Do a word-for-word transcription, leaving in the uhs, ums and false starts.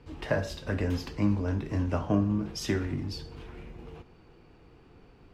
Test against England in the home series.